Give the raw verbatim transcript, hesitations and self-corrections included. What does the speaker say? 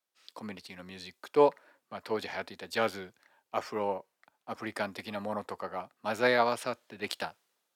コミュニティのミュージックと、まあ、当時流行っていたジャズ、アフロアフリカン的なものとかが混ざり合わさってできた